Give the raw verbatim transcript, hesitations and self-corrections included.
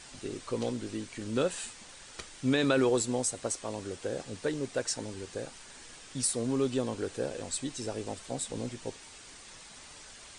des commandes de véhicules neufs, mais malheureusement ça passe par l'Angleterre, on paye nos taxes en Angleterre, ils sont homologués en Angleterre et ensuite ils arrivent en France au nom du propriétaire.